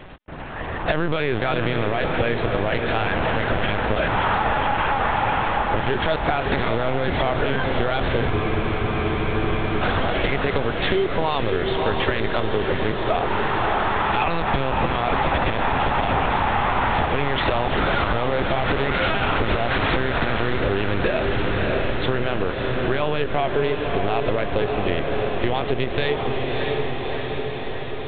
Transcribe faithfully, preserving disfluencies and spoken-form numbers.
Everybody has got to be in the right place at the right time to make a bad play. If you're trespassing on railway property, you're absolutely. It can take over two kilometers for a train to come to a complete stop. Out on the field, come out if you can't. Putting yourself on railway property can result in serious injury or even death. So remember, railway property is not the right place to be. If you want to be safe,